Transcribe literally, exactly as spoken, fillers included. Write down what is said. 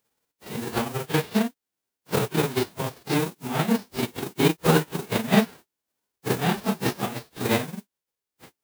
This is under traction. Circular is positive minus G two equal to M F. The mass of this one is two M.